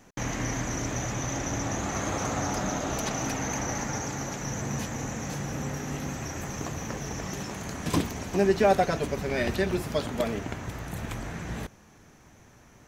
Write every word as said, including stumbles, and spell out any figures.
De ce a atacat-o pe femeie? Ce ai vrut să faci cu banii?